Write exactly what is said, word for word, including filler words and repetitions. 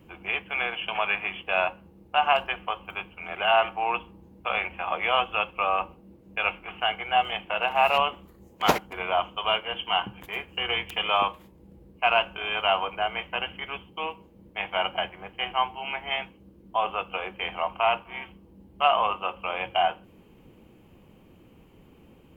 توی تونل شماره هجده و حد فاصله تونل البرز تا انتهای آزاد را ترافیک سنگین در محور هراز، مسیر رفت و برگشت محدوده سیرای چلاق، تردد روان در محور فیروزکوه، محور قدیم تهران بومهن، آزادراه تهران پرویز و آزادراه غزنی.